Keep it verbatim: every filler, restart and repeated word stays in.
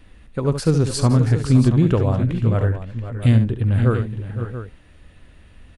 It looks as if someone had cleaned the needle on it, he muttered, and in a hurry.